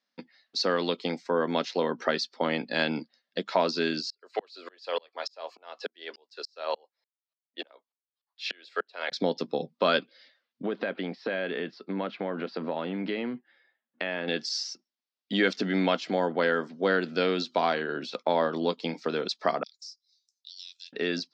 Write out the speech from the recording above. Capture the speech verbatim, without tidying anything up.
So are looking for a much lower price point, and it causes or forces a reseller like myself not to be able to sell, you know, shoes for ten x multiple. But with that being said, it's much more just a volume game, and it's you have to be much more aware of where those buyers are looking for those products. It is